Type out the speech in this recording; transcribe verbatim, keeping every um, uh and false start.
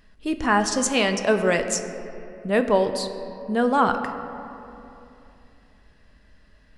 He passed his hand over it. No bolt, no lock.